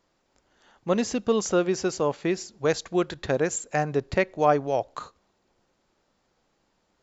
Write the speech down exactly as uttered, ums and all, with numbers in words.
Municipal Services Office, Westwood Terrace and Teck Whye Walk.